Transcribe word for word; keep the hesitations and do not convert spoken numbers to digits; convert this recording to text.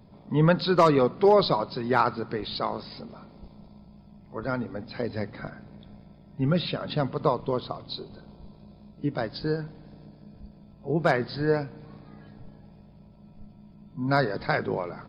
你们知道有多少只鸭子被烧死吗？我让你们猜猜看，你们想象不到多少只的，一百只、五百只，那也太多了。